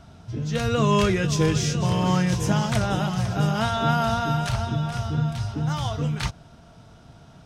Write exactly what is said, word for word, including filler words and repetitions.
جلوی چشمای ترم